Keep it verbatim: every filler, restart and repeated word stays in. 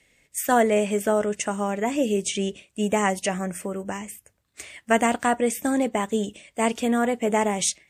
سال هزار و چهارده هجری دیده از جهان فرو بست و در قبرستان بقیع در کنار پدرش